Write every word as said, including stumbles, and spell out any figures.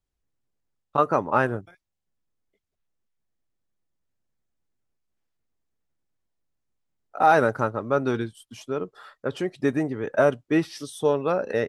Kankam aynen. Aynen kankam, ben de öyle düş- düşünüyorum. Ya çünkü dediğin gibi eğer beş yıl sonra e,